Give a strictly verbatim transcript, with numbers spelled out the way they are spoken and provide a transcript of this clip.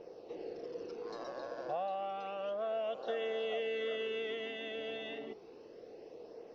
Ate